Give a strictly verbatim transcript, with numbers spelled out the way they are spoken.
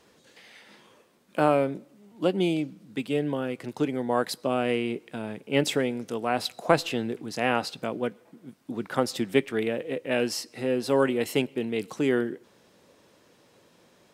Um, let me begin my concluding remarks by uh, answering the last question that was asked about what would constitute victory. As has already, I think, been made clear,